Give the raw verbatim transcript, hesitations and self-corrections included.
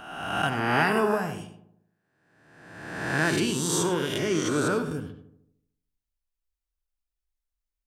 and ran away. And he saw the gate was open.